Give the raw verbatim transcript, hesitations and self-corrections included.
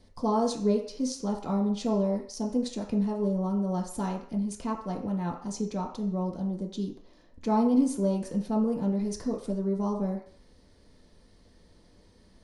Claus raked his left arm and shoulder. Something struck him heavily along the left side, and his cap light went out as he dropped and rolled under the Jeep, drawing in his legs and fumbling under his coat for the revolver.